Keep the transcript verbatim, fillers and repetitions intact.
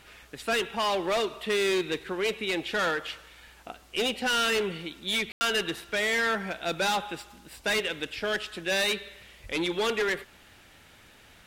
Saint Paul wrote to the Corinthian church, uh, anytime you kind of despair about the state of the church today, and you wonder if